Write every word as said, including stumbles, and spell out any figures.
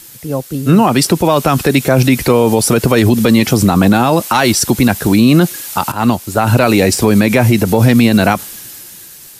Etiópii. No a vystupoval tam vtedy každý, kto vo svetovej hudbe niečo znamenal, aj skupina Queen a áno, zahrali aj svoj megahit Bohemian Rhapsody.